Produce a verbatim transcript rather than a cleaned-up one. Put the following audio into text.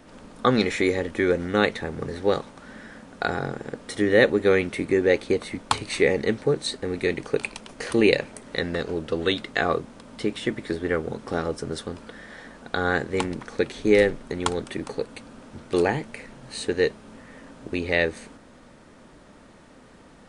I'm going to show you how to do a nighttime one as well. Uh, to do that, we're going to go back here to texture and inputs, and we're going to click clear, and that will delete our texture because we don't want clouds in this one. Uh, then click here, and you want to click black so that we have